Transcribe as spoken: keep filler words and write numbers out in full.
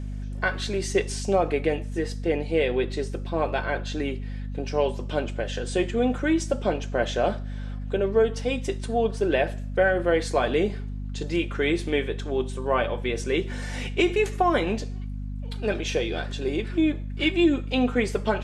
actually sits snug against this pin here, which is the part that actually controls the punch pressure. So to increase the punch pressure, I'm going to rotate it towards the left very very slightly. To decrease, move it towards the right, obviously. If you find, let me show you actually, if you if you increase the punch